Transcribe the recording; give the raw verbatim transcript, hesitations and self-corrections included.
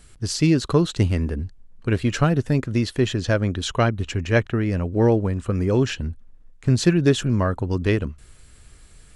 The sea is close to Hindon, but if you try to think of these fish as having described a trajectory in a whirlwind from the ocean, consider this remarkable datum.